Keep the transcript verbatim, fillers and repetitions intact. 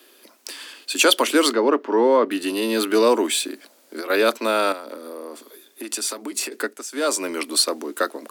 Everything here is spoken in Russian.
Сейчас пошли разговоры про объединение с Белоруссией. Вероятно, эти события как-то связаны между собой. Как вам